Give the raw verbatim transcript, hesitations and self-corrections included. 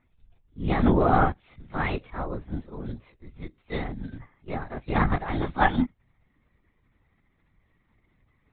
Januar zweitausendsiebzehn. Ja, das Jahr hat angefangen.